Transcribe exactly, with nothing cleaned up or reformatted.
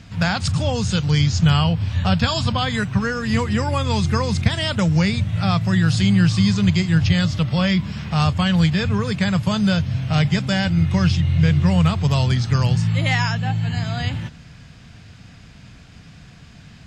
That's close, at least. Now, uh, tell us about your career. You, you're one of those girls kind of had to wait uh, for your senior season to get your chance to play. Uh, finally did. Really kind of fun to uh, get that. And, of course, you've been growing up with all these girls. Yeah, definitely.